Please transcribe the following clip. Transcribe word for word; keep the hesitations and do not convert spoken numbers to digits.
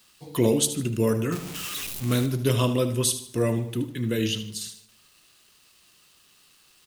Close to the border meant the hamlet was prone to invasions.